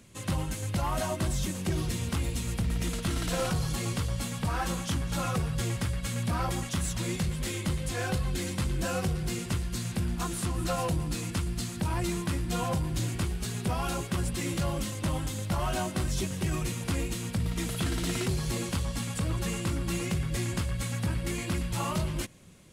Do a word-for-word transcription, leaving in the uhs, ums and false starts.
Thought I was you to me. If you love me, why don't you love me? Why won't you squeeze me? Tell me you love me. I'm so lonely. Why you ignore me? Thought I was the only one. Thought I was your beauty queen. If you need me, tell me you need me. I'm really hungry.